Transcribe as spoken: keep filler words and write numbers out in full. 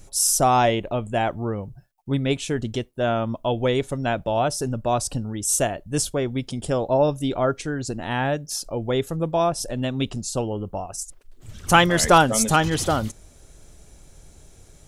side of that room. We make sure to get them away from that boss, and the boss can reset. This way we can kill all of the archers and adds away from the boss, and then we can solo the boss. Time your stuns. Time your stuns.